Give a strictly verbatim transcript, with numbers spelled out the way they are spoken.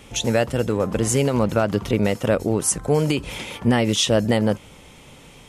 Vetar duva brzinom od dva do tri metra u sekundi, najviša dnevna